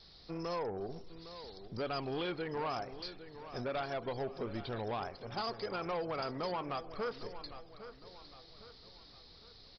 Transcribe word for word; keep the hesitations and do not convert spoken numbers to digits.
know that I'm living right and that I have the hope of eternal life? And how can I know when I know I'm not perfect?